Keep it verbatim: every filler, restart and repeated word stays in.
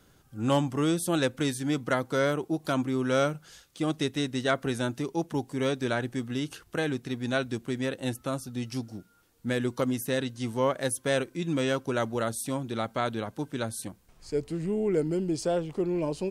Nombreux sont les présumés braqueurs ou cambrioleurs qui ont été déjà présentés au procureur de la République près le tribunal de première instance de Djougou. Mais le commissaire Djivor espère une meilleure collaboration de la part de la population. C'est toujours les mêmes messages que nous lançons.